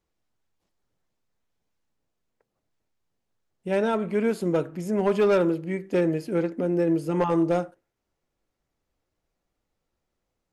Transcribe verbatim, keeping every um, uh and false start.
Yani abi görüyorsun bak bizim hocalarımız, büyüklerimiz, öğretmenlerimiz zamanında